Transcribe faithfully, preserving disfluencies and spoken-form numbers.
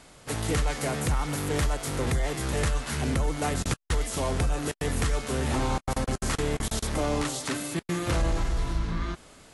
A kid, I got time to feel, I took the red pill. I know life's short, so I wanna live real, but how is it supposed to feel?